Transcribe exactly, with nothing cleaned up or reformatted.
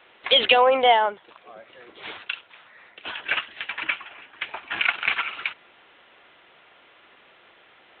is going down.